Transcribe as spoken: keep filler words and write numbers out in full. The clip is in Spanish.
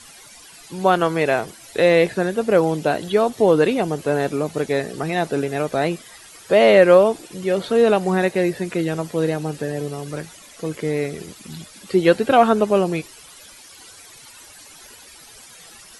Bueno, mira, eh, excelente pregunta. Yo podría mantenerlo, porque imagínate, el dinero está ahí. Pero yo soy de las mujeres que dicen que yo no podría mantener un hombre. Porque si yo estoy trabajando por lo mío,